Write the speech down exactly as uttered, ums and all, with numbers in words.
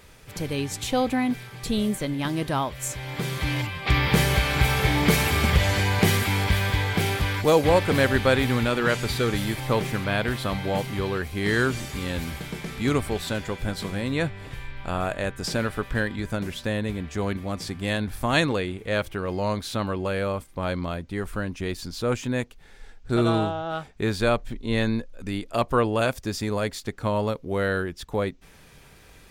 Today's children, teens, and young adults. Well, welcome everybody to another episode of Youth Culture Matters. I'm Walt Mueller here in beautiful central Pennsylvania uh, at the Center for Parent-Youth Understanding, and joined once again, finally, after a long summer layoff, by my dear friend Jason Soshnick, who Ta-da. is up in the upper left, as he likes to call it, where it's quite